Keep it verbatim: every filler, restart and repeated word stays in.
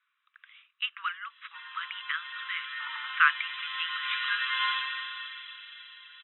It will look for money elsewhere, starting with English learners.